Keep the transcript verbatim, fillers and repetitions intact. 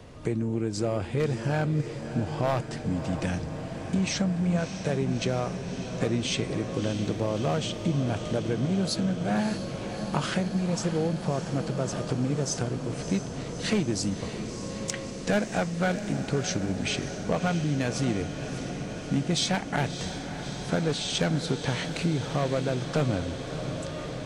به نور ظاهر هم محاط می‌دیدن. ایشون میاد در اینجا در این شعر بلند و بالاش این مطلب رو میرسونه و آخر میرسه به اون فاطمه و بضعة میرسه رو گفتید. خیلی زیبا. در اول اینطور شروع میشه، واقعا بی‌نظیره. میگه شعت فل الشمس تحکیها ولا القمر